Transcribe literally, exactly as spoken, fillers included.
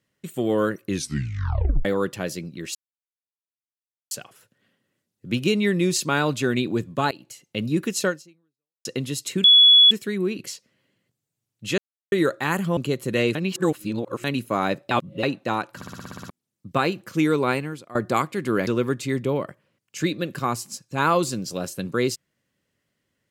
Four is prioritizing yourself. Begin your new smile journey with Byte, and you could start seeing results in just two to three weeks. Just for your at-home kit today, ninety-four or ninety-five at byte dot com. Byte clear liners are doctor direct delivered to your door. Treatment costs thousands less than braces.